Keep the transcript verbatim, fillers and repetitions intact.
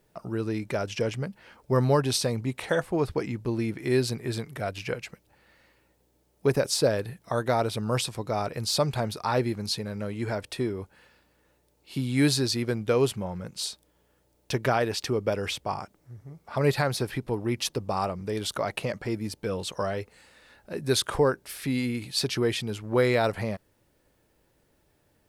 really God's judgment. We're more just saying, be careful with what you believe is and isn't God's judgment. With that said, our God is a merciful God, and sometimes I've even seen, I know you have too, he uses even those moments to guide us to a better spot. Mm-hmm. How many times have people reached the bottom? They just go, I can't pay these bills, or I, this court fee situation is way out of hand.